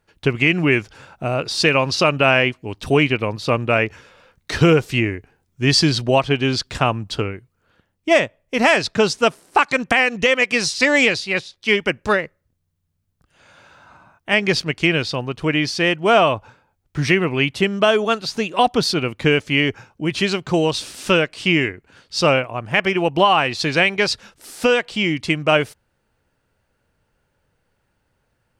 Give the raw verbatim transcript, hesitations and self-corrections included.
to begin with, uh, said on Sunday, or tweeted on Sunday, curfew. This is what it has come to. Yeah, it has, because the fucking pandemic is serious, you stupid prick. Angus McInnes on the Twitter said, well, presumably Timbo wants the opposite of curfew, which is, of course, fuck you. So I'm happy to oblige, says Angus. Fuck you, Timbo.